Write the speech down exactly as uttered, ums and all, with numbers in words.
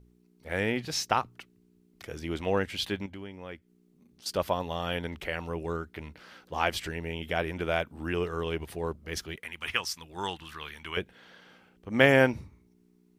And he just stopped because he was more interested in doing like stuff online and camera work and live streaming. He got into that really early before basically anybody else in the world was really into it. But man,